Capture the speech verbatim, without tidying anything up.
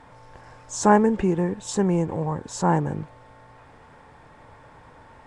Simon Peter, Simeon or Simon.